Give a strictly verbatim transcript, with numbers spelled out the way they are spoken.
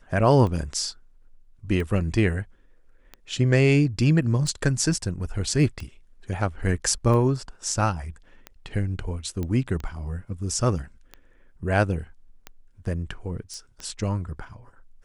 At all events, be a frontier, she may deem it most consistent with her safety to have her exposed side turned towards the weaker power of the Southern, rather than towards the stronger power